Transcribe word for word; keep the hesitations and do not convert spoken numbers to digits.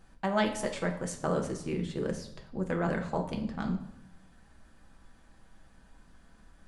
I like such reckless fellows as you, she lisped, with a rather halting tongue.